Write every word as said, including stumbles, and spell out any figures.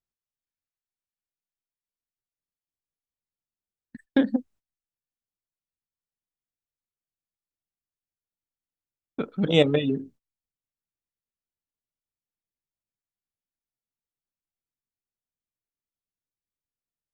مية مية.